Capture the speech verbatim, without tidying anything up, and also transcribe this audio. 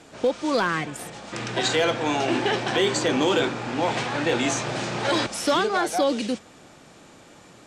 populares. Recheia ela com bacon, cenoura, uma delícia. Só no açougue do